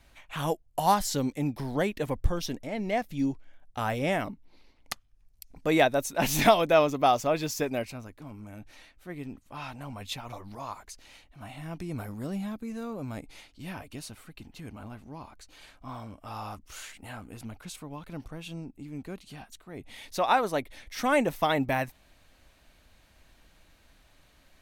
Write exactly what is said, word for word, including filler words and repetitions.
how awesome and great of a person and nephew I am. But yeah, that's that's not what that was about. So I was just sitting there, and I was like, oh man, freaking, ah, oh, no, my childhood rocks. Am I happy? Am I really happy though? Am I? Yeah, I guess I freaking, dude, my life rocks. Um, uh, yeah, is my Christopher Walken impression even good? Yeah, it's great. So I was like trying to find bad